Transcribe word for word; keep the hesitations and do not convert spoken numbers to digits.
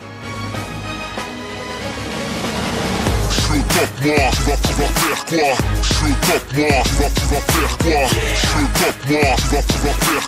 Je suis au top, moi, tu vas, tu vas faire quoi? Je suis au top, moi, tu vas, tu vas faire quoi? Je suis au top, moi, tu vas, tu vas faire